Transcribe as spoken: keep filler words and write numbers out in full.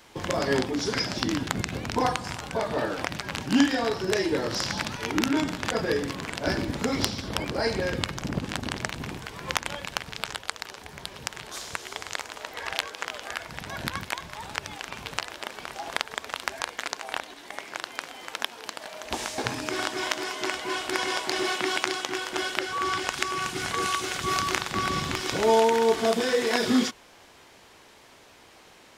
Op positie Bart Bakker, Julian Leiders, Luc Cabé en Gus van Leiden. Oh, Cabé en Gus.